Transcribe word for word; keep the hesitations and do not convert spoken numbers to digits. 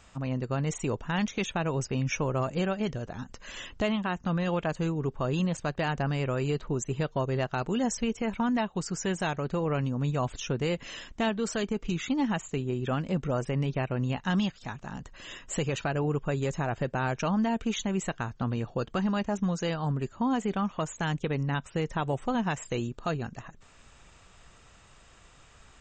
نمایندگان سی و پنج کشور عضو این شورا ارائه دادند. در این قطعنامه قدرت‌های اروپایی نسبت به عدم ارائه توضیح قابل قبول از سوی تهران در خصوص ذرات اورانیوم یافت شده در دو سایت پیشین هسته‌ای ایران ابراز نگرانی عمیق کردند. سه کشور اروپایی طرف برجام در پیشنویس قطعنامه خود با حمایت از موضع آمریکا از ایران خواستند که به نقض توافق هسته‌ای پایان دهد.